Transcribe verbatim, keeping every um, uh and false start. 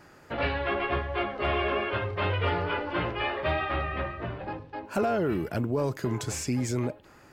Hello and welcome to season